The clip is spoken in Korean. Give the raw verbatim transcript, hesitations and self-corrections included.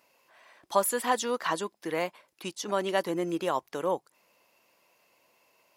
버스 사주 가족들의 뒷주머니가 되는 일이 없도록